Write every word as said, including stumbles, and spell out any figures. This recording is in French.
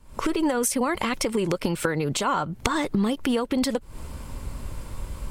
including those who aren't actively looking for a new job, but might be open to the